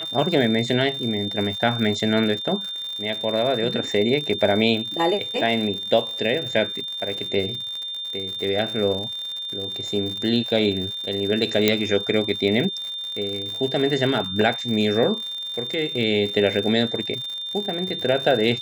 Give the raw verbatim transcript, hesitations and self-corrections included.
ahora que me mencionas y mientras me estabas mencionando esto, me acordaba de otra serie que para mí Dale. está en mi top tres, o sea, te- para que te, te, te veas lo, lo que se implica y el, el nivel de calidad que yo creo que tienen. Eh, justamente se llama Black Mirror. ¿Por qué eh, te la recomiendo? Porque justamente trata de